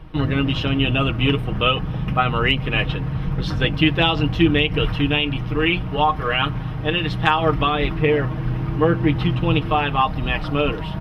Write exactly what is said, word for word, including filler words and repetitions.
We're going to be showing you another beautiful boat by Marine Connection. This is a two thousand two Mako two ninety-three walk around, and it is powered by a pair of Mercury two twenty-five Optimax motors.